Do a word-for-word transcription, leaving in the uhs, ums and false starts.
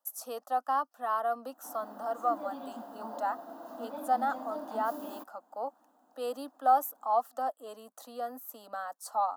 क्षेत्रका प्रारम्भिक सन्दर्भमध्ये एउटा एकजना अज्ञात लेखकको पेरिप्लस अफ द एरिथ्रियन सीमा छ।